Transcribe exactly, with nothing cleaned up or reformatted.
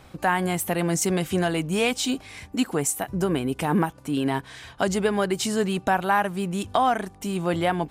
montagna e staremo insieme fino alle dieci di questa domenica mattina. Oggi abbiamo deciso di parlarvi di orti, vogliamo